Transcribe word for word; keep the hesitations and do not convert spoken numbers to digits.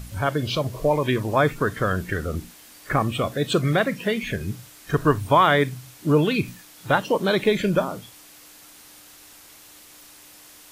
having some quality of life returned to them comes up. It's a medication to provide relief. That's what medication does.